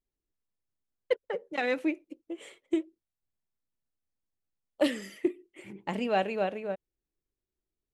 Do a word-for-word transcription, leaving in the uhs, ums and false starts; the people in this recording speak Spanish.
Ya me fui. Arriba, arriba, arriba.